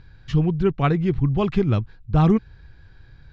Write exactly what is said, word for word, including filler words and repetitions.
সমুদ্রের পাড়ে গিয়ে ফুটবল খেললাম, দারুণ।